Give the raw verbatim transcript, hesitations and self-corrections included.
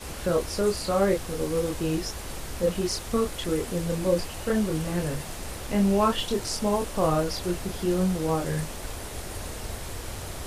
felt so sorry for the little beast that he spoke to it in the most friendly manner, and washed its small paws with the healing water.